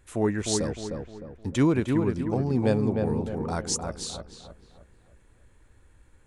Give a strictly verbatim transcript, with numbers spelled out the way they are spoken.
for yourself, and do it if you were the only man in the world who acts thus.